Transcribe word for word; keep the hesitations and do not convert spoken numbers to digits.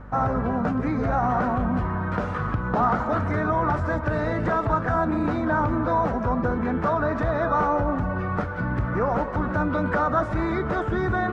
Algún día, bajo el cielo las estrellas va caminando donde el viento le lleva, y ocultando en cada sitio su identidad.